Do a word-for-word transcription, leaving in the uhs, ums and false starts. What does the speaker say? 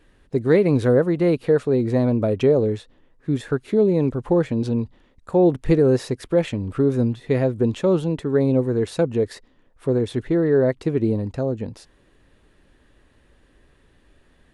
The gratings are every day carefully examined by jailers, whose Herculean proportions and cold, pitiless expression prove them to have been chosen to reign over their subjects for their superior activity and intelligence.